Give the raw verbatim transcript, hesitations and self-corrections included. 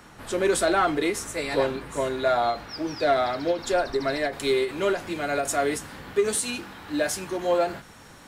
Someros alambres, sí, alambres. Con, con la punta mocha, de manera que no lastiman a las aves, pero sí las incomodan